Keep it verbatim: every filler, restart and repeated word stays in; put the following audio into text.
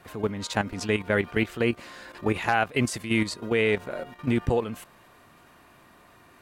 for Women's Champions League very briefly. We have interviews with uh, New Portland